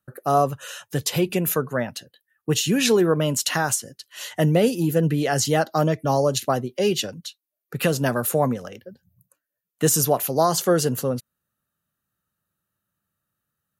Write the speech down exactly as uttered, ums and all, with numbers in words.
of the taken for granted, which usually remains tacit and may even be as yet unacknowledged by the agent because never formulated. This is what philosophers influence